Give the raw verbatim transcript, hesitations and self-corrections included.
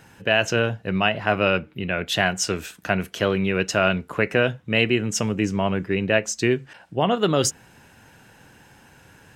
better. It might have a, you know, chance of kind of killing you a turn quicker, maybe, than some of these mono green decks do. One of the most